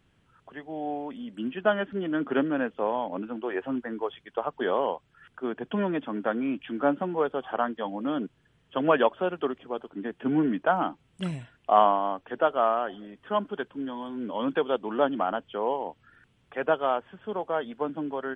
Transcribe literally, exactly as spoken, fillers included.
그리고 이 민주당의 승리는 그런 면에서 어느 정도 예상된 것이기도 하고요. 그 대통령의 정당이 중간 선거에서 잘한 경우는 정말 역사를 돌이켜봐도 굉장히 드뭅니다. 네. 아, 게다가 이 트럼프 대통령은 어느 때보다 논란이 많았죠. 게다가 스스로가 이번 선거를